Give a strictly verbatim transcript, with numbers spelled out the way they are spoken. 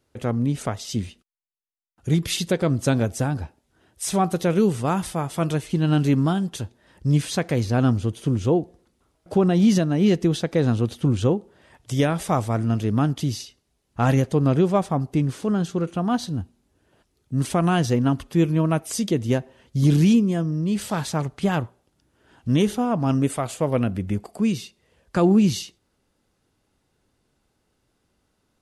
hatramin'ny fahasivy. Ry mpisitaka mijangajanga, tsy fantatrareo va fa fandrafinan'Andriamanitra ny fisakaizana amin'izao tontolo izao? Koa na iza na iza teo sakaizana izao tontolo izao dia fahavalon'Andriamanitra izy. Ary ataonareo va fa miteny foana ny soratra masina? Ny fanahy izay nampitoeriny ao anatintsika dia iriny amin'ny fahasaro-piaro, nefa manome fahasoavana bebe kokoa izy. Ka hoy izy: